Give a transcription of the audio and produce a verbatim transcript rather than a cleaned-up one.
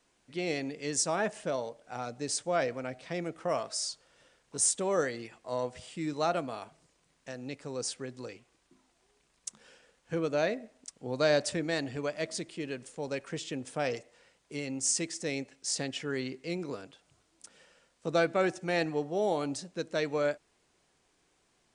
Again, is I felt uh, this way when I came across the story of Hugh Latimer and Nicholas Ridley. Who are they? Well, they are two men who were executed for their Christian faith in sixteenth century England. For though both men were warned that they were